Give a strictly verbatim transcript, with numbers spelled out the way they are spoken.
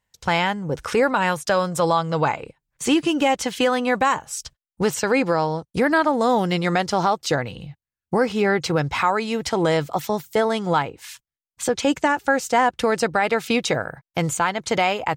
plan with clear milestones along the way, so you can get to feeling your best. With Cerebral, you're not alone in your mental health journey. We're here to empower you to live a fulfilling life. So take that first step towards a brighter future and sign up today at